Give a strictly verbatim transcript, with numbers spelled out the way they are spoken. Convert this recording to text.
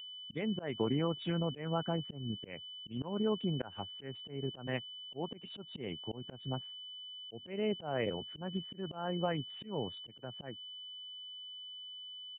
現在ご利用中の電話回線にて未納料金が発生しているため、法的処置へ移行いたします。オペレーターへおつなぎする場合はいちを押してください。